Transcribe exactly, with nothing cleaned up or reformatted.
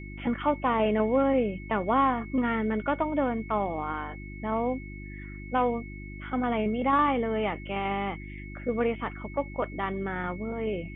ฉันเข้าใจนะเว้ยแต่ว่างานมันก็ต้องเดินต่ออะแล้วเราทำอะไรไม่ได้เลยอ่ะแกคือบริษัทเขาก็กดดันมาเว้ย